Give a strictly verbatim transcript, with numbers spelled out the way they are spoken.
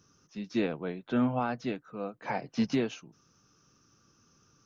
棘芥为真花介科凯棘芥属。